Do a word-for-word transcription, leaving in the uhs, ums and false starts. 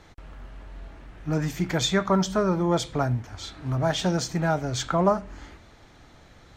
L'edificació consta de dues plantes, la baixa destinada a escola